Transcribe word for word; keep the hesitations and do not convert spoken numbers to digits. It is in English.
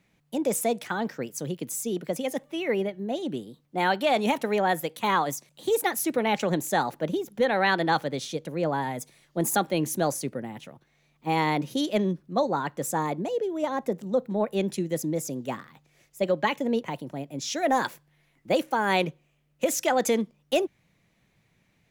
into said concrete so he could see, because he has a theory that maybe... Now, again, you have to realize that Cal is... He's not supernatural himself, but he's been around enough of this shit to realize when something smells supernatural. And he and Moloch decide maybe we ought to look more into this missing guy. So they go back to the meatpacking plant, and sure enough, they find his skeleton in...